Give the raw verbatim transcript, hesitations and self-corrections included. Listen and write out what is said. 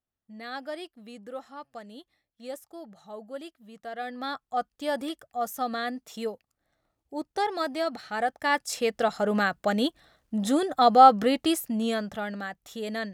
नागरिक विद्रोह पनि यसको भौगोलिक वितरणमा अत्यधिक असमान थियो, उत्तर मध्य भारतका क्षेत्रहरूमा पनि, जुन अब ब्रिटिस नियन्त्रणमा थिएनन्।